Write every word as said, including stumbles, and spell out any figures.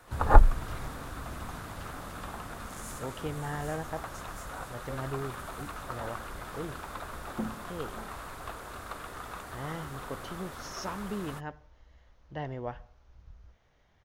โอเคมาแล้วนะครับเราจะมาดูอุ๊ยอะไรวะอุ้ยเฮ้อ่ามากดที่รูปซอมบี้นะครับได้ไหมวะ